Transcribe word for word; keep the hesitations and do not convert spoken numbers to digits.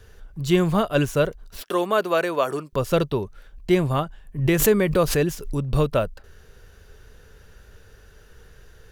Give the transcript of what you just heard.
जेव्हा अल्सर स्ट्रोमाद्वारे वाढून पसरतो तेव्हा डेसेमेटॉसेल्स उद्भवतात.